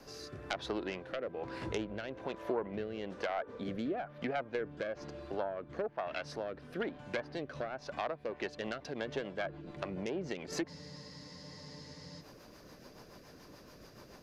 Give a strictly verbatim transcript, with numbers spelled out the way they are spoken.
It's absolutely incredible. A nine point four million dot E V F. You have their best log profile, S log three. Best in class autofocus, and not to mention that amazing six